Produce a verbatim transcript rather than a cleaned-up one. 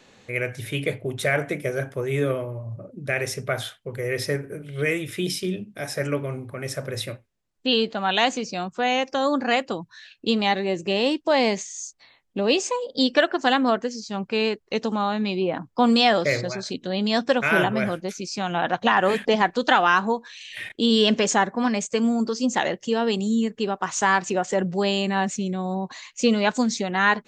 Me gratifica escucharte que hayas podido dar ese paso, porque debe ser re difícil hacerlo con, con esa presión. Sí, tomar la decisión fue todo un reto y me arriesgué y pues lo hice y creo que fue la mejor decisión que he tomado en mi vida. Con miedos, Qué eso bueno. sí, tuve miedos, pero fue Ah, la bueno. mejor decisión, la verdad. Claro, dejar tu trabajo y empezar como en este mundo sin saber qué iba a venir, qué iba a pasar, si iba a ser buena, si no, si no iba a funcionar.